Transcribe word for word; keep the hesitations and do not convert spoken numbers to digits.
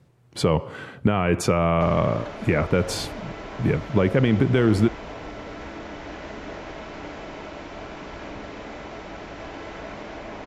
So no, it's uh, yeah, that's yeah. Like I mean, there's. The,